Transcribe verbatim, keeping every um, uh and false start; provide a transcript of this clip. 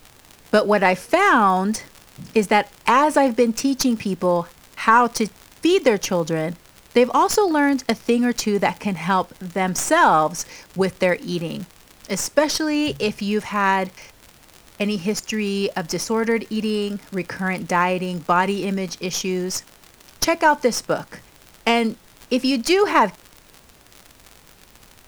But what I found is that as I've been teaching people how to feed their children, they've also learned a thing or two that can help themselves with their eating, especially if you've had any history of disordered eating, recurrent dieting, body image issues. Check out this book. And if you do have